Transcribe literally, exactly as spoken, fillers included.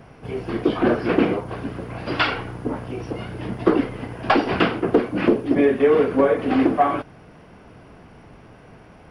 You made a deal with his wife and you promised